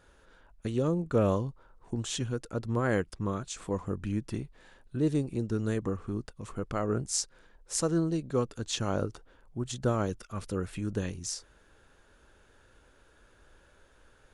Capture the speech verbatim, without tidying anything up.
A young girl whom she had admired much for her beauty, living in the neighborhood of her parents, suddenly got a child which died after a few days.